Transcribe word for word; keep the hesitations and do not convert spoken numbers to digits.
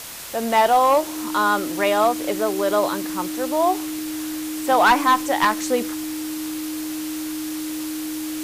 The metal um, rails is a little uncomfortable, so I have to actually